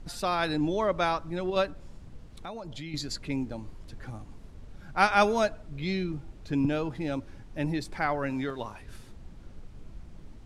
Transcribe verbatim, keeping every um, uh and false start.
side and more about, you know what? I want Jesus' kingdom to come. I, I want you to know him and his power in your life.